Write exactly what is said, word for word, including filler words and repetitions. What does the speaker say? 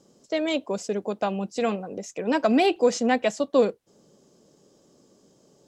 してメイクをすることはもちろんなんですけど、なんかメイクをしなきゃ外